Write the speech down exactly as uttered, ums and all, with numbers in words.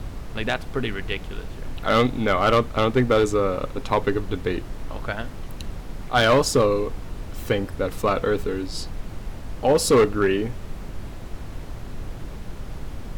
Like, that's pretty ridiculous. Right? I don't know. I don't. I don't think that is a, a topic of debate. Okay. I also think that flat earthers also agree